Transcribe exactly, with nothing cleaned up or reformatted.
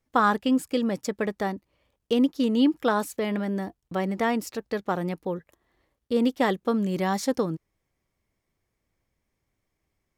Parking skill മെച്ചപ്പെടുത്താൻ എനിക്ക് ഇനീം ക്ലാസ് വേണമെന്ന് വനിതാ ഇൻസ്ട്രക്ടർ പറഞ്ഞപ്പോൾ എനിക്ക് അൽപ്പം നിരാശ തോന്നി.